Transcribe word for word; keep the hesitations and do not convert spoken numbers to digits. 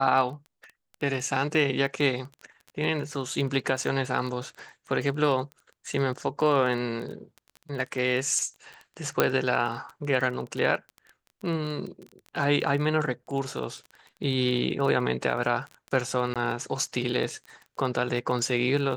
Wow, interesante, ya que tienen sus implicaciones ambos. Por ejemplo, si me enfoco en, en la que es después de la guerra nuclear, mm, hay, hay menos recursos y obviamente habrá personas hostiles con tal de conseguirlos.